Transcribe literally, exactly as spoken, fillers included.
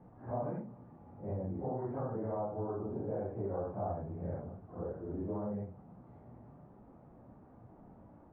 coming, and before we turn to God's Word, let's just dedicate our time to Him. Correct. Would you join me?